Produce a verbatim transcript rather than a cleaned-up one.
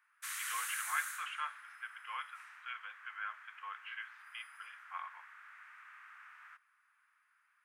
Die Deutsche Meisterschaft ist der bedeutendste Wettbewerb für deutsche Speedway-Fahrer.